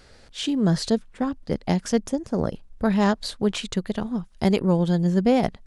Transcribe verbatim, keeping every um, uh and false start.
She must have dropped it accidentally, perhaps when she took it off and it rolled under the bed.